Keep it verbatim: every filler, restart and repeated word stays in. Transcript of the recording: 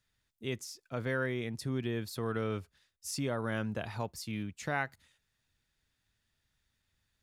It's a very intuitive sort of C R M that helps you track